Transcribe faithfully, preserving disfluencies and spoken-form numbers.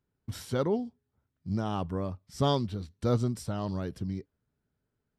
Settle? Nah, bruh. Something just doesn't sound right to me.